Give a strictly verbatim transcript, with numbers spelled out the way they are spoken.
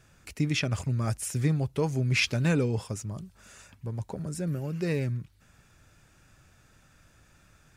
אקטיבי שאנחנו מעצבים אותו, והוא משתנה לאורך הזמן. במקום הזה מאוד...